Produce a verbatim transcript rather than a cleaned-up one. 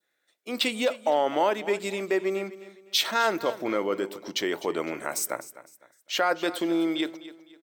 اینکه یه آماری بگیریم ببینیم چند تا خانواده تو کوچه خودمون هستن. شاید بتونیم یه